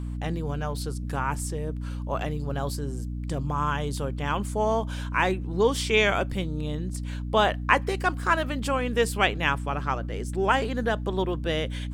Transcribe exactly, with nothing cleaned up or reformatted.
anyone else's gossip or anyone else's demise or downfall. I will share opinions, but I think I'm kind of enjoying this right now for the holidays. Lighten it up a little bit